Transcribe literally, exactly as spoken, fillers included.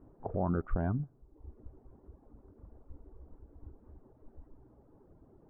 corner trim,